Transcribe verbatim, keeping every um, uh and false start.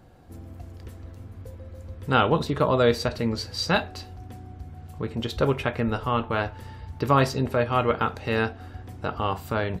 Now, once you've got all those settings set, we can just double check in the hardware device info hardware app here that our phone